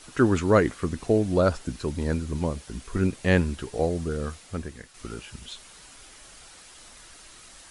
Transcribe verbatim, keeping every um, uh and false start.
Victor was right, for the cold lasted till the end of the month and put an end to all their hunting expeditions.